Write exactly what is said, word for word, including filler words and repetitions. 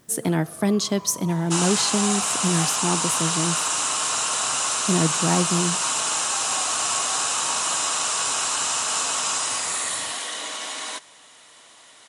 in our friendships, in our emotions, in our small decisions, in our driving.